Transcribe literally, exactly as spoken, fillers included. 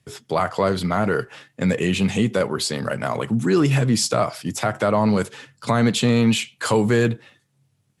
with Black Lives Matter and the Asian hate that we're seeing right now, like really heavy stuff. You tack that on with climate change, COVID,